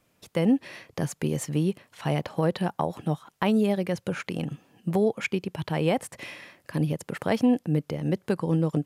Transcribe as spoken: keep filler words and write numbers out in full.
Denn das B S W feiert heute auch noch einjähriges Bestehen. Wo steht die Partei jetzt? Kann ich jetzt besprechen mit der Mitbegründerin